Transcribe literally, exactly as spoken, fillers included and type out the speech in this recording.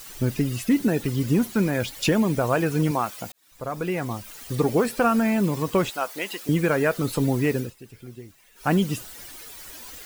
Но это действительно это единственное, чем им давали заниматься. Проблема. С другой стороны, нужно точно отметить невероятную самоуверенность этих людей. Они действительно...